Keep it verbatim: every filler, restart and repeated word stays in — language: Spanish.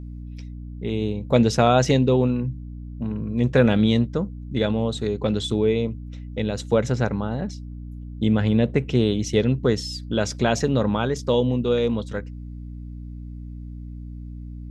Eh, cuando estaba haciendo un, un entrenamiento, digamos, eh, cuando estuve en las Fuerzas Armadas, imagínate que hicieron pues las clases normales, todo el mundo debe mostrar